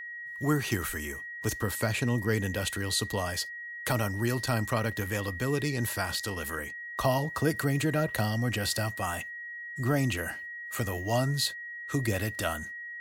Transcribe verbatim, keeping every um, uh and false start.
We're here for you with professional-grade industrial supplies. Count on real-time product availability and fast delivery. Call, click Grainger dot com, or just stop by. Grainger, for the ones who get it done.